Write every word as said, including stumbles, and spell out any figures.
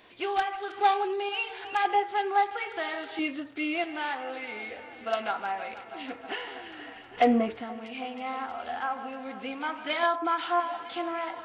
You asked what's wrong with me? My best friend Leslie says she's just being Miley. But I'm not Miley. And next time we hang out, I will redeem myself. My heart can rest.